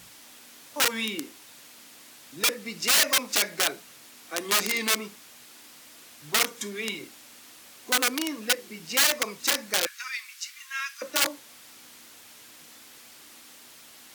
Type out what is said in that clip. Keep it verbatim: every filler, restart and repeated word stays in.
o wi lebbi jeegom caggal a ñohinomi. Bortu wi kono min lebbi jeegom caggal tawi mi jibinaako taw.